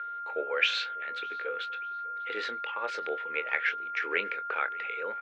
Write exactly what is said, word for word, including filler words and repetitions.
"Of course," answered the ghost. "It is impossible for me to actually drink a cocktail.